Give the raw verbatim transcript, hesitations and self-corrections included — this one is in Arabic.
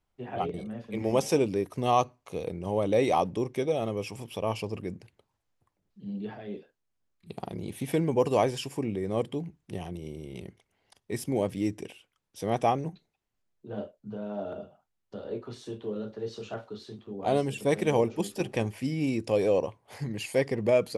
دي حقيقة يعني مية في المية. الممثل اللي يقنعك ان هو لايق على الدور كده، انا بشوفه بصراحة شاطر جدا. مم، دي حقيقة. يعني في فيلم برضو عايز اشوفه ليوناردو، يعني اسمه افييتر، سمعت عنه؟ لا ده ده ايه قصته؟ ولا انت لسه مش عارف قصته انا وعايز مش تشوفه فاكر، هو ولا البوستر اشوفه؟ كان فيه طيارة مش فاكر بقى